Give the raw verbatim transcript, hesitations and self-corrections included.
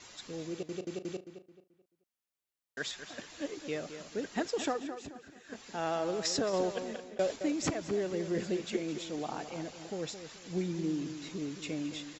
School, we did, we did, we did, we did, we did. Yeah, with pencil sharpeners. Uh, so uh, things have really, really changed a lot, and of course, we need to change